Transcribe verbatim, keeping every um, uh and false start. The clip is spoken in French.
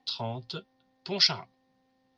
trente Pontcharrat